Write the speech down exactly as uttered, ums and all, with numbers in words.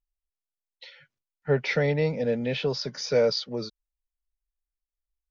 Her training and initial success was